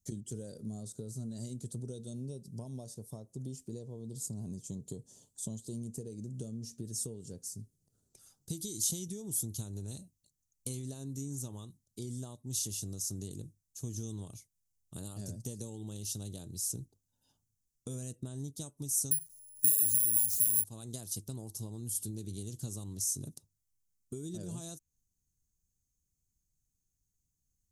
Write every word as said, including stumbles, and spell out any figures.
kültüre maruz kalırsın. Hani en kötü buraya döndüğünde bambaşka farklı bir iş bile yapabilirsin hani, çünkü sonuçta İngiltere'ye gidip dönmüş birisi olacaksın. Peki şey diyor musun kendine? Evlendiğin zaman elli altmış yaşındasın diyelim. Çocuğun var. Hani artık evet. dede olma yaşına gelmişsin. Öğretmenlik yapmışsın ve özel derslerle falan gerçekten ortalamanın üstünde bir gelir kazanmışsın hep. Öyle evet. bir hayat